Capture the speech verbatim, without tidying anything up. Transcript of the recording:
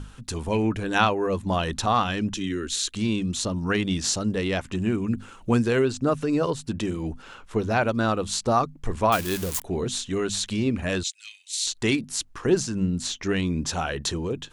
devote an hour of my time to your scheme some rainy Sunday afternoon when there is nothing else to do for that amount of stock, provided, of course, your scheme has no state's prison string tied to it.